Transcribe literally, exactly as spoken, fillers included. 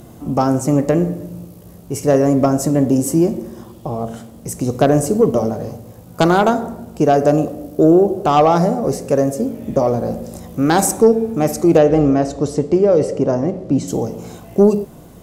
Washington, इसकी राजधानी Washington DC है और इसकी जो करेंसी वो डॉलर है। कनाडा की राजधानी ओटावा है और इसकी करेंसी डॉलर है। मैक्सिको, मैक्सिको की राजधानी मैक्सिको सिटी है और इसकी राजधानी पीसो है।